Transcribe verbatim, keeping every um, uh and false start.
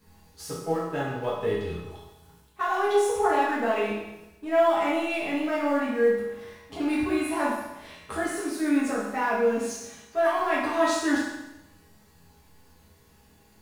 Support them in what they do. How about we just support everybody? You know, any any minority group. Can we please have Christmas movies are fabulous, but oh my gosh, there's